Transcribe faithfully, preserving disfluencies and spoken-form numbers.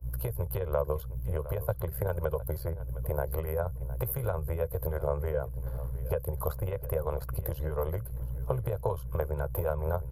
και η Εθνική Ελλάδος, η οποία θα κληθεί να αντιμετωπίσει την Αγγλία, τη Φιλανδία και την Ιρλανδία. Για την εικοστή έκτη αγωνιστική της EuroLeague, ο Ολυμπιακός με δυνατή άμυνα